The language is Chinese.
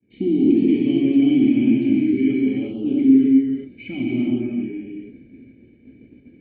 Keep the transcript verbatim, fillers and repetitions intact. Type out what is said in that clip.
腹细胞将沿颈椎和四肢上端分别。